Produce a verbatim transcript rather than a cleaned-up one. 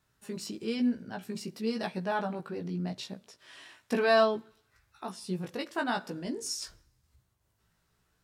functie één naar functie twee, dat je daar dan ook weer die match hebt. Terwijl, als je vertrekt vanuit de mens,